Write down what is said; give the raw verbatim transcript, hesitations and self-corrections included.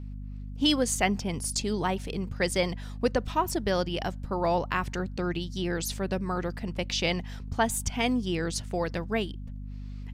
He was sentenced to life in prison with the possibility of parole after thirty years for the murder conviction, plus ten years for the rape.